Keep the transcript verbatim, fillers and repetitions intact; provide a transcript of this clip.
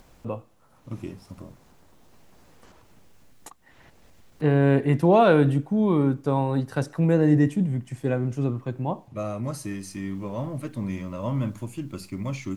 Bah. Ok, sympa. Euh, et toi, euh, du coup, euh, t'en- il te reste combien d'années d'études vu que tu fais la même chose à peu près que moi? Bah moi c'est c'est vraiment en fait on est on a vraiment le même profil parce que moi je suis